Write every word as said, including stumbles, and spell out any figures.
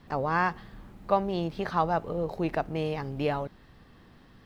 แต่ว่าก็มีที่เขาแบบเออคุยกับเนอย่างเดียว